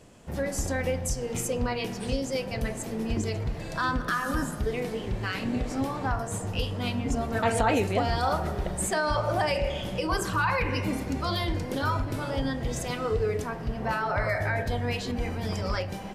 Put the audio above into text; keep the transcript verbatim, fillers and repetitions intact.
First started to sing mariachi music and Mexican music. Um, I was literally nine years old. I was eight, nine years old. I saw you, yeah. So like it was hard because people didn't know, people didn't understand what we were talking about, or our generation didn't really like